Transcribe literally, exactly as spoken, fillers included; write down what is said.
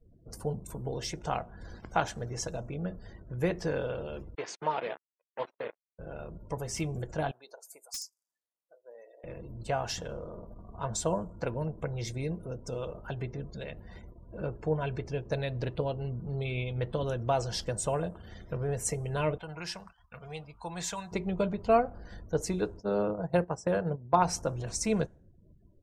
futbollit shqiptar. Thash me disa gabime, vetë pjesëmarrja ose profesimi me tre arbitra të FIFA-s dhe gjashtë anësor tregon për një zhvillim dhe të arbitrit dhe puna arbitrit të ne drejtohet me metoda dhe baza shkencore, nëpërmjet seminarëve të ndryshëm, nëpërmjet një komisioni teknik arbitrar, të cilët her pas here në bazë të vlerësimit